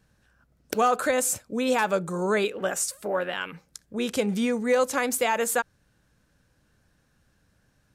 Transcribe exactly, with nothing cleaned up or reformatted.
Well, Chris, we have a great list for them. We can view real-time status